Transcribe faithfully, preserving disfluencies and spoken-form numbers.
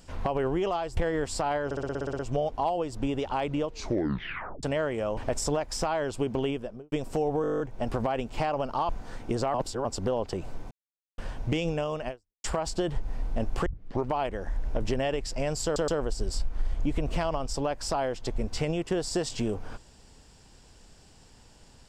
While we realize carrier sires won't always be the ideal choice scenario, at Select Sires we believe that moving forward and providing cattlemen op is our responsibility. Being known as trusted and pre provider of genetics and services, you can count on Select Sires to continue to assist you